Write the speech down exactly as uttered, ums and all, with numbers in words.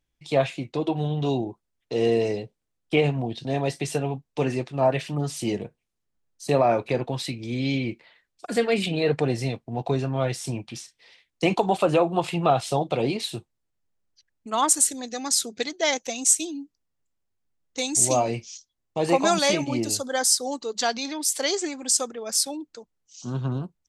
que acho que todo mundo é, quer muito, né? Mas pensando, por exemplo, na área financeira. Sei lá, eu quero conseguir fazer mais dinheiro, por exemplo, uma coisa mais simples. Tem como eu fazer alguma afirmação para isso? Nossa, você me deu uma super ideia. Tem sim, tem sim. Uai. Mas aí Como eu como leio muito seria? sobre o assunto, eu já li uns três livros sobre o assunto. Uhum.